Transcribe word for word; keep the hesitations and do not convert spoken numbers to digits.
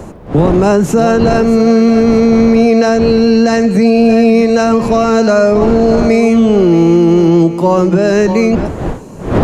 ومثلا من الذين خلوا من قبلكم